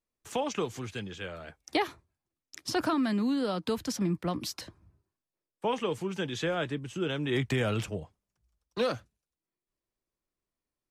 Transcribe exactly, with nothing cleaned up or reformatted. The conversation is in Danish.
Foreslå fuldstændig særeje? Ja. Så kommer man ud og dufter som en blomst. Foreslå fuldstændig særeje, det betyder nemlig ikke det, alle tror. Ja.